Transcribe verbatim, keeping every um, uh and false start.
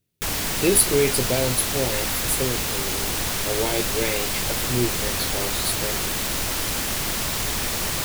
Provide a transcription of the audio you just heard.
This creates a balance point, facilitating a wide range of movements while suspended.